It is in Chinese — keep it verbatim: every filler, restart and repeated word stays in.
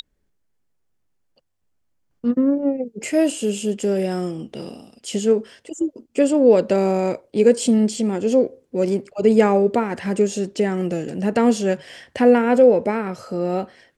嗯，确实是这样的。其实就是就是我的一个亲戚嘛，就是我一我的幺爸，他就是这样的人。他当时他拉着我爸和